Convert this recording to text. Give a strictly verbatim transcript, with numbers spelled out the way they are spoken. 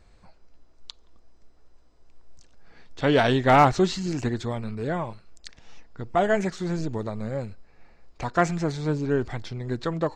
저희 아이가 소시지를 되게 좋아하는데요. 그 빨간색 소시지보다는 닭가슴살 소시지를 주는 게 좀 더